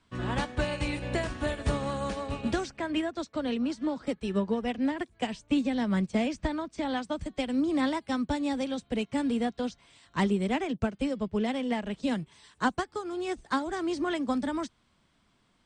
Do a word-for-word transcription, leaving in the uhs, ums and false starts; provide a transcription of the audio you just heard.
Para pedirte perdón. Dos candidatos con el mismo objetivo, gobernar Castilla-La Mancha. Esta noche a las doce termina la campaña de los precandidatos a liderar el Partido Popular en la región. A Paco Núñez ahora mismo le encontramos